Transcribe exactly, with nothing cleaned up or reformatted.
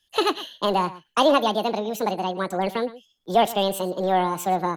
and uh, I didn't have the idea then, but you were somebody that I wanted to learn from. Your experience and, and your uh, sort of uh,